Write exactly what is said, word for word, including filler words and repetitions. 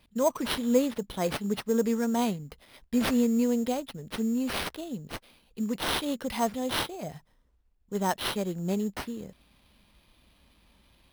nor could she leave the place in which Willoughby remained, busy in new engagements and new schemes, in which she could have no share, without shedding many tears.